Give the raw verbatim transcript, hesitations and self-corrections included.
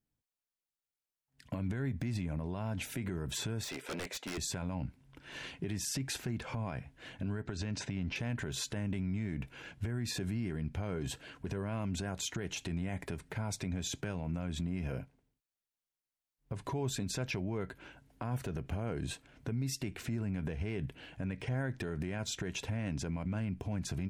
I'm very busy on a large figure of Circe for next year's Salon. It is six feet high and represents the enchantress standing nude, very severe in pose, with her arms outstretched in the act of casting her spell on those near her. Of course, in such a work, after the pose, the mystic feeling of the head and the character of the outstretched hands are my main points of interest.